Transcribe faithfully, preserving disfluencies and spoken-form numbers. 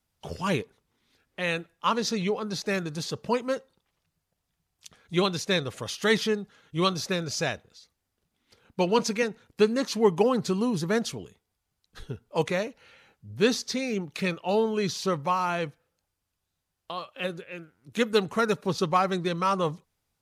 quiet. And obviously you understand the disappointment. You understand the frustration. You understand the sadness. But once again, the Knicks were going to lose eventually. Okay? This team can only survive uh, and, and give them credit for surviving the amount of